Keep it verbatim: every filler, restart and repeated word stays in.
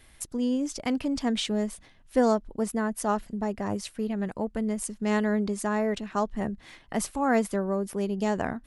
Displeased and contemptuous, Philip was not softened by Guy's freedom and openness of manner and desire to help him as far as their roads lay together.